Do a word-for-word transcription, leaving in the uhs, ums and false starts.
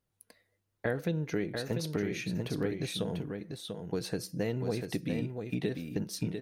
Irvin Drake's inspiration to write the song was his then wife-to-be Edith Vinson.